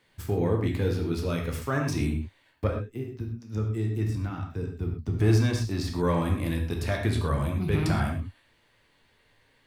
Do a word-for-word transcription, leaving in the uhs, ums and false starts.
for because it was like a frenzy, but it, the, the, it, it's not. The, the, the business is growing and it, the tech is growing mm-hmm. big time.